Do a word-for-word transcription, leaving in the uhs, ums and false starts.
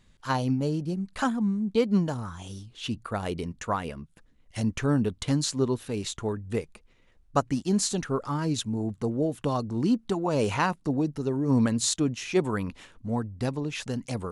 "I made him come, didn't I?" she cried in triumph, and turned a tense little face toward Vic. But the instant her eyes moved, the wolf dog leaped away half the width of the room and stood shivering, more devilish than ever,